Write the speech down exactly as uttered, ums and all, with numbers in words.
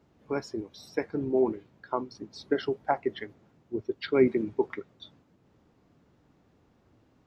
Pressing of "Second Morning" comes in special packaging with a trading booklet.